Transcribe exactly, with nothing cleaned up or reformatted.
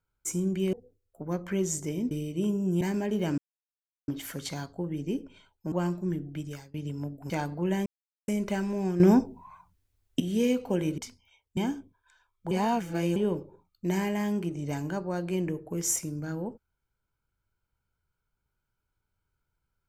simbye ku bwa pulezidenti erinnya n'amalira mu kifo kya kubiri mu gwa nkumi bbiri abiri mu gumu. Kyagulanyi Ssentamu ono yeekolerera bwe yaavayo n'alangirira nga bw'agenda okwesimbawo